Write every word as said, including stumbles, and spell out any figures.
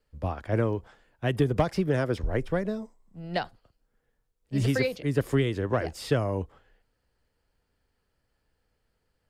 Buck. I know. I, do the Bucks even have his rights right now? No. He's, he's a free a, agent. He's a free agent, right. Yeah. So